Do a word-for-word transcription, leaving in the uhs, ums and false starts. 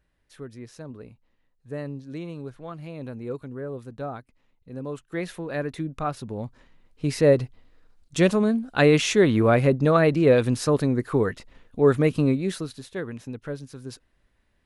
towards the assembly. Then, leaning with one hand on the oaken rail of the dock, in the most graceful attitude possible, he said, "Gentlemen, I assure you I had no idea of insulting the court, or of making a useless disturbance in the presence of this